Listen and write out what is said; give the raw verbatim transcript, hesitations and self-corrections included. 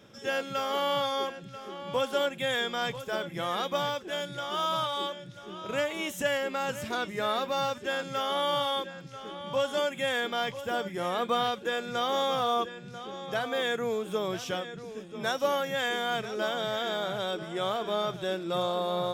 عبدالله بزرگ مکتب یا ابا عبدالله، رئیس مذهب یا ابا عبدالله، بزرگ مکتب یا ابا عبدالله، دم روز و شب نوای هر لب یا ابا عبدالله.